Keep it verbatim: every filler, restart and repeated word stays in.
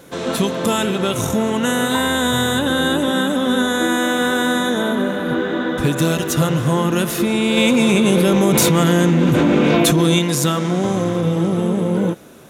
تو قلب خونه پدر تنها رفیق مطمئن تو این زمان